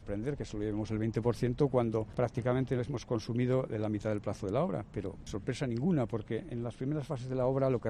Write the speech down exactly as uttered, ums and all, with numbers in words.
Sorprender que solo llevemos el veinte por ciento cuando prácticamente hemos consumido la mitad del plazo de la obra, pero sorpresa ninguna porque en las primeras fases de la obra lo que